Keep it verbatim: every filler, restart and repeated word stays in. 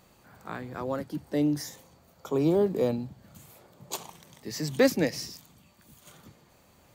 I, I want to keep things cleared, and this is business.